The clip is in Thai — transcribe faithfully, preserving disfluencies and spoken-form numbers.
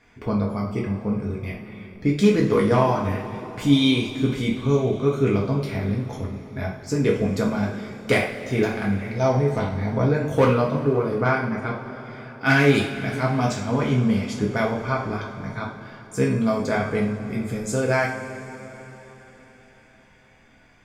ผลต่อความคิดของคนอื่นเนี่ยพิกกี้เป็นตัวย่อนะ P คือ people ก็คือเราต้องแคร์เรื่องคนนะครับซึ่งเดี๋ยวผมจะมาแกะทีละอันเล่าให้ฟังนะครับว่าเรื่องคนเราต้องดูอะไรบ้างนะครับ I นะครับมาจากคำว่า image หรือแปลว่าภาพลักษณ์นะครับซึ่งเราจะเป็น influencer ได้